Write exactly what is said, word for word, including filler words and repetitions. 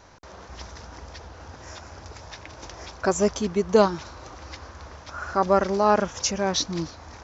казаки беда. Хабарлар вчерашний.